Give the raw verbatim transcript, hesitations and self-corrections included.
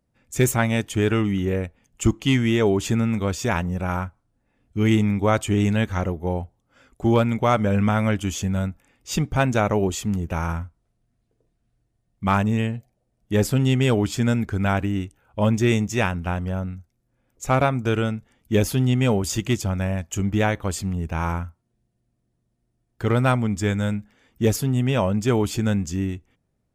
세상의 죄를 위해 죽기 위해 오시는 것이 아니라 의인과 죄인을 가르고 구원과 멸망을 주시는 심판자로 오십니다. 만일 예수님이 오시는 그날이 언제인지 안다면 사람들은 예수님이 오시기 전에 준비할 것입니다. 그러나 문제는 예수님이 언제 오시는지